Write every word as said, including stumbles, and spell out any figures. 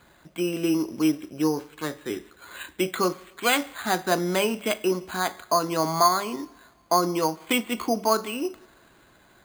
dealing with your stresses, because stress has a major impact on your mind, on your physical body,